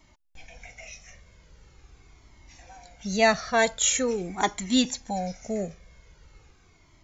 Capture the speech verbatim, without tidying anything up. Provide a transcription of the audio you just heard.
я хочу ответь пауку